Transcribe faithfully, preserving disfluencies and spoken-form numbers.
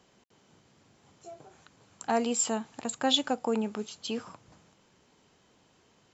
алиса расскажи какой нибудь стих